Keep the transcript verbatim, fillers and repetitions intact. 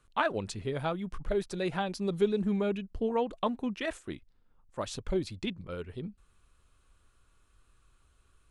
I want to hear how you propose to lay hands on the villain who murdered poor old Uncle Geoffrey, for I suppose he did murder him.